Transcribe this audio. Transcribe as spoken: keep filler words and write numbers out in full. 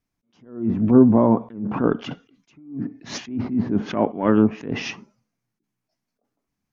carries burbot and perch, two species of saltwater fish.